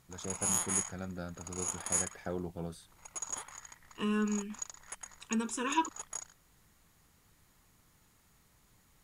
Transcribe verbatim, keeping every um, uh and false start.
ولا شايفة ان كل الكلام ده انت تفضل طول حياتك تحاول وخلاص؟ أم، انا بصراحة